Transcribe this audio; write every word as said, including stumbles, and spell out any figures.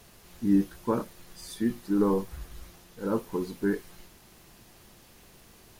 yitwa Sweet Love yarakozwe.